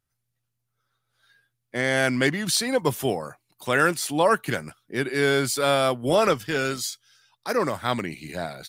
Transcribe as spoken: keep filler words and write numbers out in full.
And maybe you've seen it before. Clarence Larkin. It is uh, one of his, I don't know how many he has.